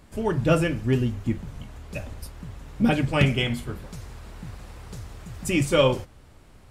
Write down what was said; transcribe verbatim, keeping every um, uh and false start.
four doesn't really give you that. Imagine playing games for fun. See, so